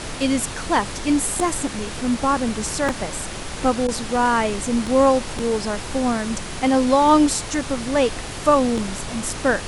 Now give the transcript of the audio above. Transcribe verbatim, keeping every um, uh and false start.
It is cleft incessantly from bottom to surface. Bubbles rise and whirlpools are formed, and a long strip of lake foams and spurts.